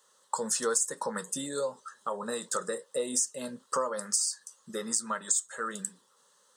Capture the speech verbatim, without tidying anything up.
Confió este cometido a un editor de Aix-en-Provence, Denis Marius Perrin.